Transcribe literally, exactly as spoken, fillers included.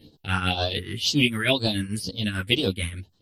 uh, shooting railguns in a video game.